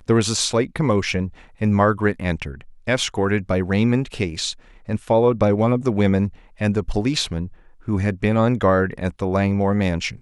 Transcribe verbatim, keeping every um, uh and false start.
There was a slight commotion, and Margaret entered, escorted by Raymond Case, and followed by one of the women and the policeman who had been on guard at the Langmore mansion.